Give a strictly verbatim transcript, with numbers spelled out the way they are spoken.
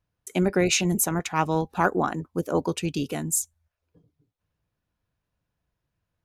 Immigration and Summer Travel, Part one with Ogletree Deegans.